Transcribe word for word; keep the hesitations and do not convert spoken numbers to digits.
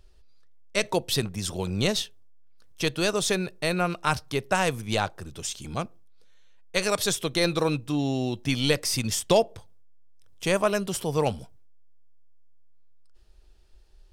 έκοψε τις γωνιές και του έδωσε έναν αρκετά ευδιάκριτο σχήμα. Έγραψε στο κέντρο του τη λέξη stop και έβαλε το στο δρόμο.